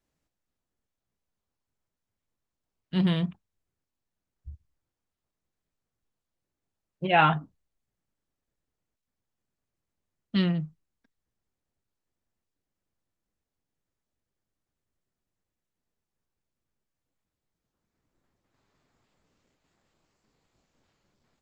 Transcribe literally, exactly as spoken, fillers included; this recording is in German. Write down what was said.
Mhm. Ja. Hm.